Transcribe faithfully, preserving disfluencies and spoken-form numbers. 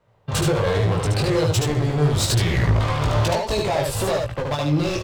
Today with the K F J B News team. Don't think I flip, but my name...